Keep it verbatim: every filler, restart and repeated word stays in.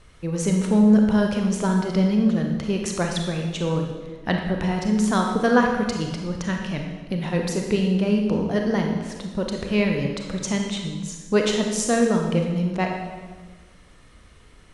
He was informed that Perkins landed in England. He expressed great joy and prepared himself with alacrity to attack him, in hopes of being able at length to put a period to pretensions which had so long given him vexation.